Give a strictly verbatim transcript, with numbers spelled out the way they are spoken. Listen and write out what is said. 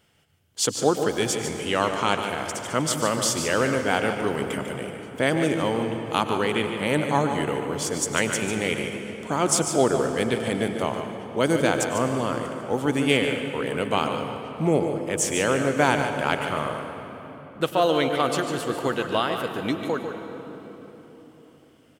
Support for this N P R podcast comes from Sierra Nevada Brewing Company, family-owned, operated, and argued over since nineteen eighty. Proud supporter of independent thought, whether that's online, over the air, or in a bottle. More at sierra nevada dot com. The following concert was recorded live at the Newport